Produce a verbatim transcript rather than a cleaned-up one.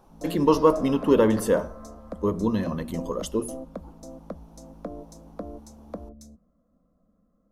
Honekin bost bat minutu erabiltzea, webgune honekin jolastuz.